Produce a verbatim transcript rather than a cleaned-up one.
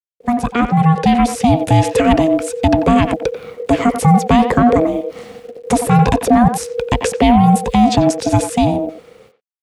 When the Admiralty received these tidings, it begged the Hudson's Bay Company to send its most experienced agents to the scene